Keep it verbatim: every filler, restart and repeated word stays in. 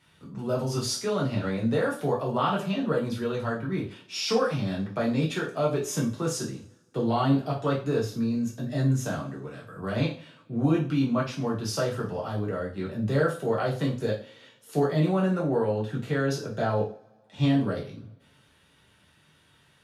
levels of skill in handwriting, and therefore a lot of handwriting is really hard to read. Shorthand, by nature of its simplicity, the line up like this means an N sound or whatever, right? Would be much more decipherable, I would argue. And therefore, I think that for anyone in the world who cares about handwriting,